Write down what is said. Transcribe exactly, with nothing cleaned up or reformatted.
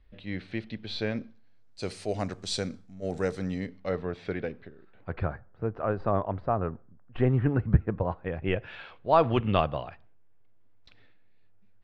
you fifty percent to four hundred percent more revenue over a thirty day period. Okay, so, so I'm starting to genuinely be a buyer here. Why wouldn't I buy?